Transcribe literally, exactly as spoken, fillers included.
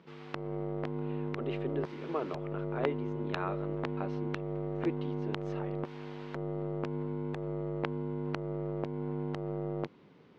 Und ich finde sie immer noch nach all diesen Jahren passend für diese Zeit.